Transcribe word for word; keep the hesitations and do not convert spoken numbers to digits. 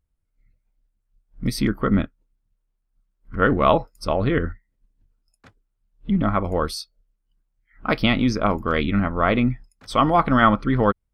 Let me see your equipment. Very well. It's all here. You now have a horse. I can't use it. Oh, great. You don't have riding. So I'm walking around with three horses.